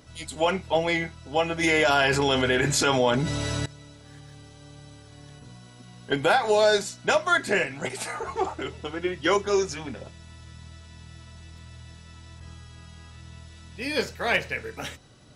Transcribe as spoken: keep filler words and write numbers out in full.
It's one, only one of the A Is eliminated someone. And that was number ten, eliminated Yokozuna. Jesus Christ, everybody.